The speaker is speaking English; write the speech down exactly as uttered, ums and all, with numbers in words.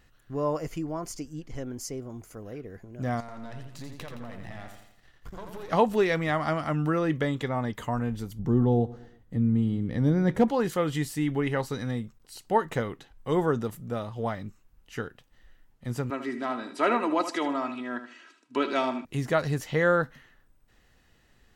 Well, if he wants to eat him and save him for later, who knows? No, no, he, he cut him right in half. Hopefully, hopefully, I mean, I'm I'm really banking on a Carnage that's brutal and mean. And then in a couple of these photos, you see Woody Harrelson in a sport coat over the the Hawaiian shirt, and sometimes he's not in it. So I don't know what's going on here, but um, he's got his hair